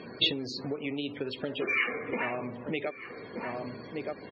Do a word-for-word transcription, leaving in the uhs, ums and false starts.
what you need for this friendship. Um, make up, um, make up.